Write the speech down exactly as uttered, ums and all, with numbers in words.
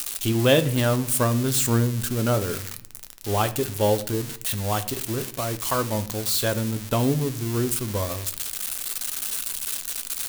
He led him from this room to another, like it vaulted and like it lit by carbuncles set in the dome of the roof above.